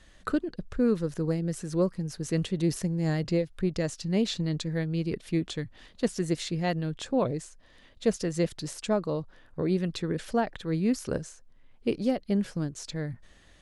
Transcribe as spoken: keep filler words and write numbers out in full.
couldn't approve of the way Missus Wilkins was introducing the idea of predestination into her immediate future, just as if she had no choice, just as if to struggle or even to reflect were useless. It yet influenced her.